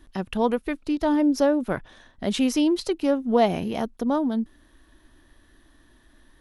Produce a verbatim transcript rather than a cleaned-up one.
I've told her fifty times over, and she seems to give way at the moment."